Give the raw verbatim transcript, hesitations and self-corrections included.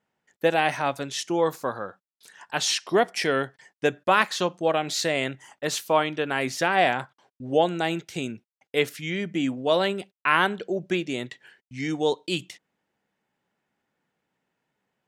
that I have in store for her. A scripture that backs up what I'm saying is found in Isaiah one nineteen. If you be willing and obedient, you will eat.